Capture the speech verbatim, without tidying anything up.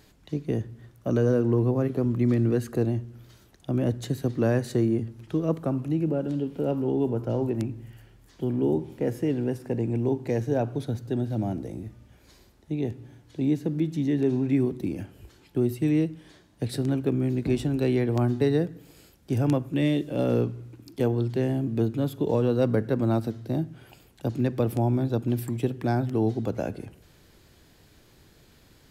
ठीक है, अलग अलग लोग हमारी कंपनी में इन्वेस्ट करें, हमें अच्छे सप्लायर्स चाहिए। तो अब कंपनी के बारे में जब तक आप लोगों को बताओगे नहीं तो लोग कैसे इन्वेस्ट करेंगे, लोग कैसे आपको सस्ते में सामान देंगे। ठीक है, तो ये सब भी चीज़ें ज़रूरी होती हैं। तो इसीलिए एक्सटर्नल कम्युनिकेशन का ये एडवांटेज है कि हम अपने आ, क्या बोलते हैं बिज़नेस को और ज़्यादा बेटर बना सकते हैं अपने परफॉर्मेंस, अपने फ्यूचर प्लान्स लोगों को बता के।